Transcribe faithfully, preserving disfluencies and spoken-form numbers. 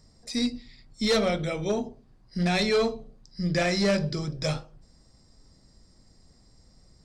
ti y'abagabo nayo ndayadoda